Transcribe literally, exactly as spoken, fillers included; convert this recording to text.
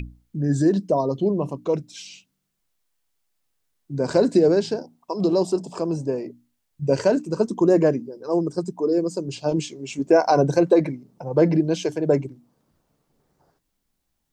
نزلت على طول ما فكرتش. دخلت يا باشا الحمد لله وصلت في خمس دقايق. دخلت دخلت الكليه جري، يعني اول ما دخلت الكليه مثلا مش همشي مش بتاع، انا دخلت اجري، انا بجري الناس شايفاني بجري.